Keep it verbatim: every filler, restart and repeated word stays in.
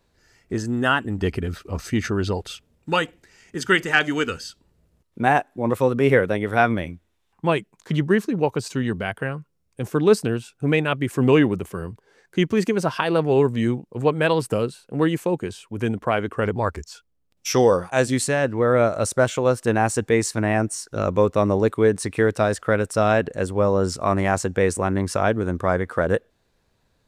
is not indicative of future results. Mike, it's great to have you with us. Matt, wonderful to be here. Thank you for having me. Mike, could you briefly walk us through your background? And for listeners who may not be familiar with the firm, could you please give us a high-level overview of what Metallus does and where you focus within the private credit markets? Sure. As you said, we're a, a specialist in asset-based finance, uh, both on the liquid securitized credit side as well as on the asset-based lending side within private credit.